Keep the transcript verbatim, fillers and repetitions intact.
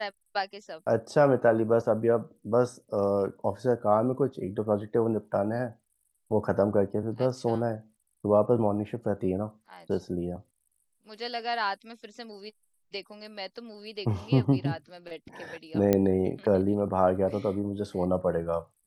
है बाकी सब। अच्छा मिताली, बस अभी अब बस ऑफिस का काम है, कुछ एक दो प्रोजेक्ट है वो निपटाने हैं। वो खत्म करके फिर बस अच्छा। सोना है। तो वापस मॉर्निंग शिफ्ट रहती है ना, तो अच्छा, इसलिए। मुझे लगा रात में फिर से मूवी देखोगे। मैं तो मूवी देखूंगी अभी रात में बैठ के बढ़िया। नहीं नहीं, कल ही मैं बाहर गया था तो अभी मुझे सोना पड़ेगा अब।